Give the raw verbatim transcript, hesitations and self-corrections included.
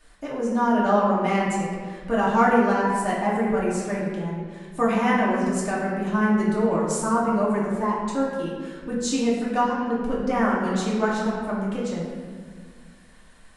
It was not at all romantic, but a hearty laugh set everybody straight again, for Hannah was discovered behind the door, sobbing over the fat turkey, which she had forgotten to put down when she rushed up from the kitchen.